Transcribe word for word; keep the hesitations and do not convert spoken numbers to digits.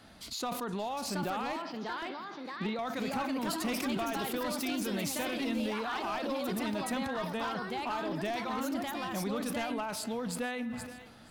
suffered loss and died. The Ark of the Covenant was taken by the Philistines, and they set it in the idol, in the temple of their idol Dagon. And we looked at that last Lord's Day.